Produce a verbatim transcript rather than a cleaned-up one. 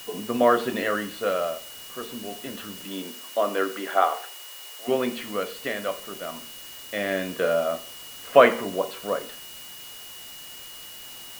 the Mars and Aries uh, person will intervene on their behalf, willing to uh, stand up for them and uh, fight for what's right.